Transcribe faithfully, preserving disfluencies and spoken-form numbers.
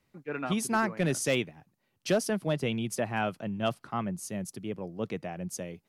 good enough. He's not going to say that. Justin Fuente needs to have enough common sense to be able to look at that and say,